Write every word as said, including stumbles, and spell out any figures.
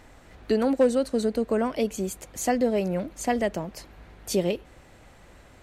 De nombreux autres autocollants existent: salle de réunion, salle d'attente, tirez.